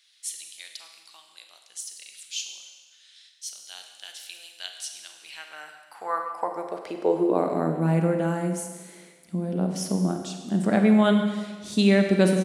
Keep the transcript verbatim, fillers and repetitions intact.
sitting here talking calmly about this today for sure. So that that feeling that, you know, we have a core core group of people who are our ride or dies, who I love so much. And for everyone here, because of